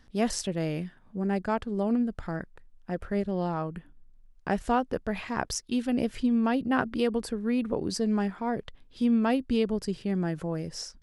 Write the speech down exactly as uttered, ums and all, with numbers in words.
Yesterday, when I got alone in the park, I prayed aloud. I thought that perhaps, even if he might not be able to read what was in my heart, he might be able to hear my voice.